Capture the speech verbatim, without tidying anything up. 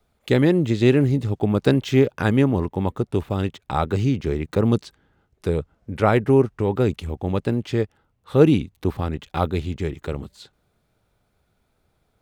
Cayman جزیرن ہٕنٛدِ حکوٗمتَن چھِ امہِ مُلکہٕ مۄکھٕ طوفانٕچ آگٲہی جٲری کٔرمٕژ تہٕ ڈرٛاے ٹورٹوگاہٕک حکوٗمتَن چھےٚ حٲری طوفانٕچ آگٲہی جٲری کٔرمٕژ۔